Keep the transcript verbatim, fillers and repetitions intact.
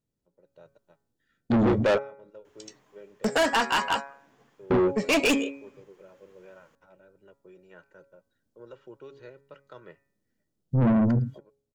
पड़ता था। मुझे मतलब कोई इवेंट है तो फोटोग्राफर वगैरह आ रहा है, मतलब कोई नहीं आता था, तो मतलब फोटोज है पर कम है।